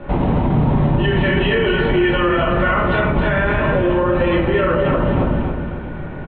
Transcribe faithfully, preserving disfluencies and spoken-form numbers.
You can use either a fountain pen or a mirror.